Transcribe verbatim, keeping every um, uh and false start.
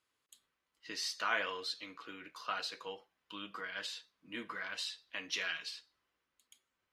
His styles include classical, bluegrass, newgrass, and jazz.